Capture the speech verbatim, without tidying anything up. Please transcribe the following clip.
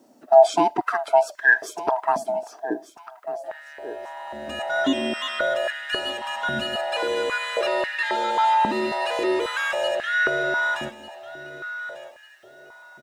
and shape a country's past and present.